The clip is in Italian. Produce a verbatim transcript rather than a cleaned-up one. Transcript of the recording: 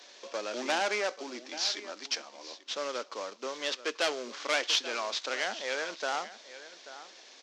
Un'aria pulitissima, diciamolo. Sono d'accordo, mi aspettavo un fresh dell'Ostraga, in realtà